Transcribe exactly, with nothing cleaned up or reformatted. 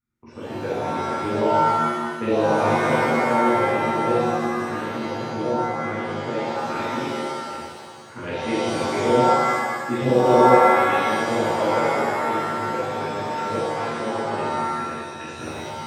Justo así te da indicativo, pero prácticamente indicativo, realmente aquí, a ver si es indicativo y sobre todo